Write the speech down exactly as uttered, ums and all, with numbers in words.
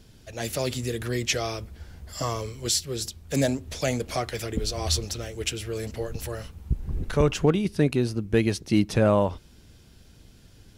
And I felt like he did a great job. Um, was was and then playing the puck, I thought he was awesome tonight, which was really important for him. Coach, what do you think is the biggest detail